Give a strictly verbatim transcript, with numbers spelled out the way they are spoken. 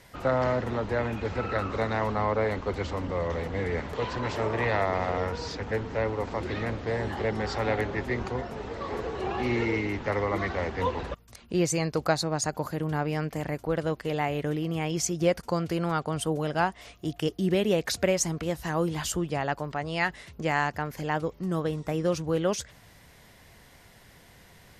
Está relativamente cerca, en tren a una hora y en coche son dos horas y media. En coche me saldría setenta euros fácilmente, en tren me sale a veinticinco y tardo la mitad de tiempo. Y si en tu caso vas a coger un avión, te recuerdo que la aerolínea EasyJet continúa con su huelga y que Iberia Express empieza hoy la suya. La compañía ya ha cancelado noventa y dos vuelos